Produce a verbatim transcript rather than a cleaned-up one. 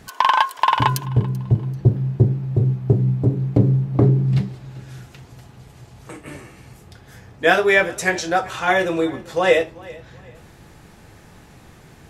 Now that we have it tensioned up higher than we would play it,